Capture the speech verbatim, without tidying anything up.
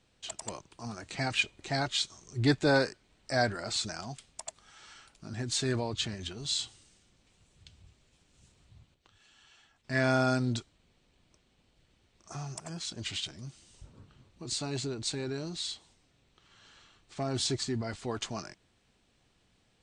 well, I'm going to catch, catch, get the address now, and hit Save All Changes. And um, that's interesting. What size did it say it is? five sixty by four twenty.